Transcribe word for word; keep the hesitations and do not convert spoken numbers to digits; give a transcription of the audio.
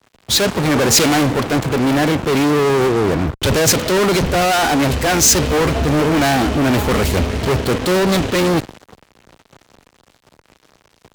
porque me parecía más importante terminar el periodo de gobierno. Traté de hacer todo lo que estaba a mi alcance por tener una, una mejor región. Puesto todo mi empeño